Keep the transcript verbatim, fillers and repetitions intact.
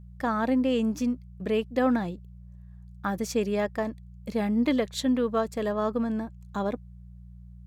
കാറിൻറെ engine break down ആയി, അത് ശരിയാക്കാൻ രണ്ട് ലക്ഷം രൂപ ചെലവാകുമെന്ന് അവർ